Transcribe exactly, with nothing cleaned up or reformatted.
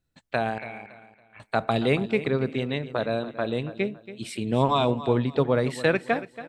hasta, hasta Palenque, creo que tiene parada en Palenque, y si no, a un pueblito por ahí cerca,